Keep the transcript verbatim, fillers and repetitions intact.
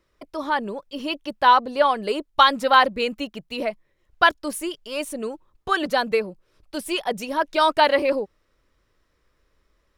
ਮੈਂ ਤੁਹਾਨੂੰ ਇਹ ਕਿਤਾਬ ਲਿਆਉਣ ਲਈ ਪੰਜ ਵਾਰ ਬੇਨਤੀ ਕੀਤੀ ਹੈ ਪਰ ਤੁਸੀਂ ਇਸ ਨੂੰ ਭੁੱਲ ਜਾਂਦੇ ਹੋ। ਤੁਸੀਂ ਅਜਿਹਾ ਕਿਉਂ ਕਰ ਰਹੇ ਹੋ?